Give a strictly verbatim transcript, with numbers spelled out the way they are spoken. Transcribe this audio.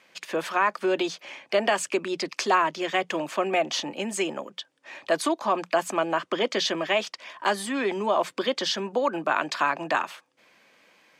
für fragwürdig, denn das gebietet klar die Rettung von Menschen in Seenot. Dazu kommt, dass man nach britischem Recht Asyl nur auf britischem Boden beantragen darf.